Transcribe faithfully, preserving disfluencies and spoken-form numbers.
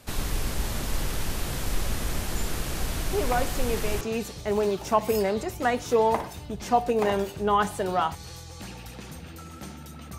When you're roasting your veggies and when you're chopping them, just make sure you're chopping them nice and rough.